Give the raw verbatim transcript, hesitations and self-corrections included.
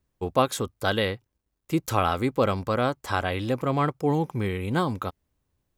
पळोवपाक सोदताले ती थळावी परंपरा थारायिल्ले प्रमाण पळोवंक मेळ्ळी ना आमकां.